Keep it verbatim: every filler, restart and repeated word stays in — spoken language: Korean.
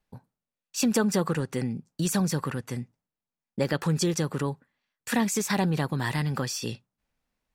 심정적으로든 이성적으로든 내가 본질적으로 프랑스 사람이라고 말하는 것이